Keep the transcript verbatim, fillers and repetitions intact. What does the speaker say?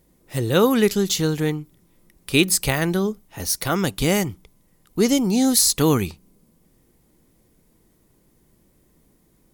Hello, little children. Kids Candle has come again with a new story.